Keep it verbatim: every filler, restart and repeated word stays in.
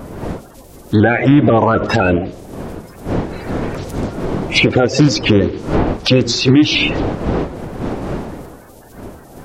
لعبرة. Şüphesiz ki geçmiş